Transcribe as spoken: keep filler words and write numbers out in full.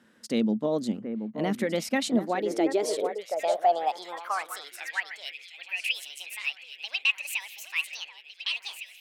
stable bulging. Stable bulging. And after a discussion of Whitey's digestion, instead of claiming that eating the corn seeds, as Whitey did, would grow trees in his inside, they went back to the cellar for supplies again.